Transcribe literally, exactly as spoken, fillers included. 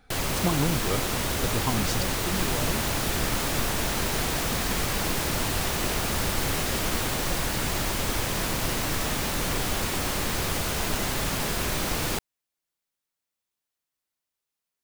It's my own work, but the harness is in the way.